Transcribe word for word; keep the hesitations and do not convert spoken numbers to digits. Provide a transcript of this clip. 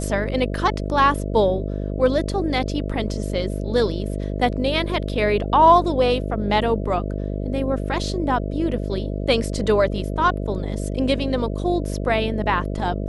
mixer in a cut glass bowl were little Nettie Prentice's lilies that Nan had carried all the way from Meadow Brook, and they were freshened up beautifully, thanks to Dorothy's thoughtfulness in giving them a cold spray in the bathtub.